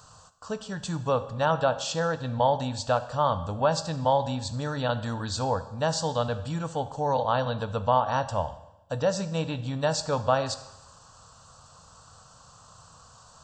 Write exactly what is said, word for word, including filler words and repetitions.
Click here to book now. Sheraton Maldives dot com. The Westin Maldives Miriandu Resort, nestled on a beautiful coral island of the Ba Atoll, a designated UNESCO bias